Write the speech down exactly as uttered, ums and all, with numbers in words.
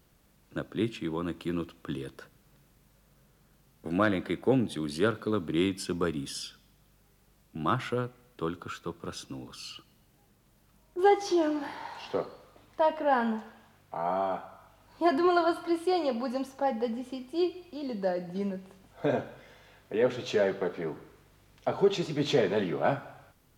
На плечи его накинут плед. В маленькой комнате у зеркала бреется Борис. Маша только что проснулась. Зачем? Что? Так рано. А. Я думала, в воскресенье будем спать до десяти или до одиннадцати. А я уже чаю попил. А хочешь, я тебе чай налью, а?